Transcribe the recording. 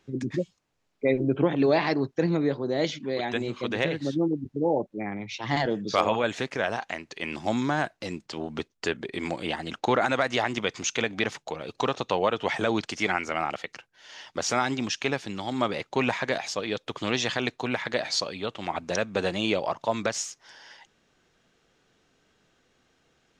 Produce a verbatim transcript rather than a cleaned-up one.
كانت بتروح كانت بتروح لواحد والتاني ما بياخدهاش، ب- والتاني ما يعني كانت بتاخد ما خدهاش. بينهم البطولات، يعني مش عارف فهو بصراحه. الفكره، لا انت ان هما انتوا بت ب- م- يعني الكوره، انا بقى دي عندي بقت مشكله كبيره في الكوره. الكوره تطورت وحلوت كتير عن زمان على فكره، بس انا عندي مشكله في ان هما بقت كل حاجه احصائيات. التكنولوجيا خلت كل حاجه احصائيات ومعدلات بدنيه وارقام بس.